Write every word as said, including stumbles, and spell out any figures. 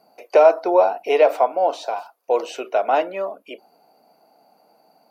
La estatua era famosa por su tamaño y